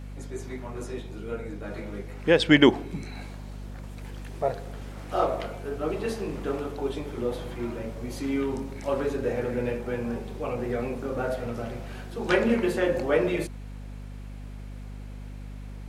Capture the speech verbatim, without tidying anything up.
Specific conversations regarding his batting, like yes, we do. Uh, Ravi, just in terms of coaching philosophy, like we see you always at the head of the net when one of the younger batsmen are batting. So when do you decide? When do you